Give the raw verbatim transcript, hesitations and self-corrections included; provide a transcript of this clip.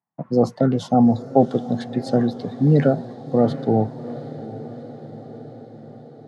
Застали самых опытных специалистов мира врасплох.